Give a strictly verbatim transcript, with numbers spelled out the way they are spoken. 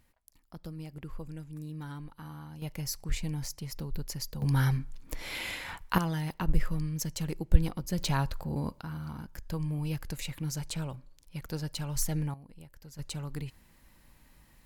o tom, jak duchovno vnímám a jaké zkušenosti s touto cestou mám. Ale abychom začali úplně od začátku a k tomu, jak to všechno začalo. Jak to začalo se mnou, jak to začalo, když